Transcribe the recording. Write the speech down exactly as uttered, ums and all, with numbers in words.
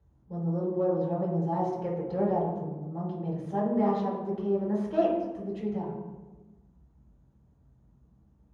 When the little boy was rubbing his eyes to get the dirt out of them, the monkey made a sudden dash out of the cave and escaped to the tree top.